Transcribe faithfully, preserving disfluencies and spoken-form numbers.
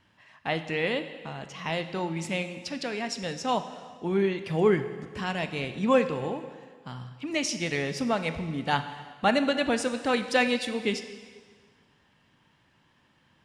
알들 잘 또 위생 철저히 하시면서 올 겨울 무탈하게 이월도 힘내시기를 소망해 봅니다. 많은 분들 벌써부터 입장해 주고 계시